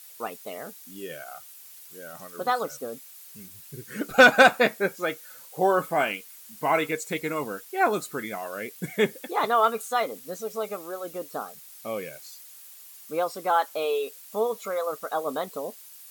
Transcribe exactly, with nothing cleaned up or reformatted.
right there. Yeah. Yeah, one hundred percent. But that looks good. It's like horrifying. Body gets taken over. Yeah, it looks pretty alright. Yeah, no, I'm excited. This looks like a really good time. Oh, yes. We also got a full trailer for Elemental.